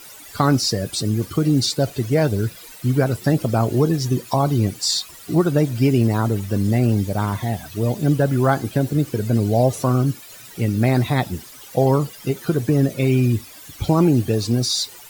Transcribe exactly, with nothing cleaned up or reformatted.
concepts and you're putting stuff together, you've got to think about what is the audience, what are they getting out of the name that I have? Well, M W Wright and Company could have been a law firm in Manhattan, or it could have been a plumbing business